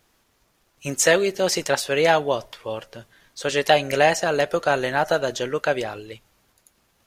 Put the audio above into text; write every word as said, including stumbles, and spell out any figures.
In seguito si trasferì a Watford, società inglese all'epoca allenata da Gianluca Vialli.